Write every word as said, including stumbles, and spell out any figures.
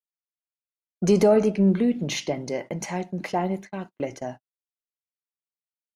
Die doldigen Blütenstände enthalten kleine Tragblätter.